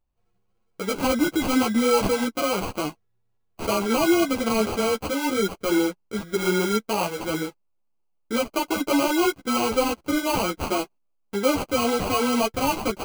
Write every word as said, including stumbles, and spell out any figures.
Заходите за надмірного просто. Давно обыгрался туристами с длинными паузами. Но в какой-то момент глаза открываются. Вы стали самым окрасок